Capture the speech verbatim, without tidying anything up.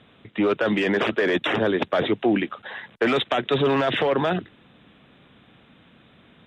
efectivo también esos derechos al espacio público. Entonces los pactos son una forma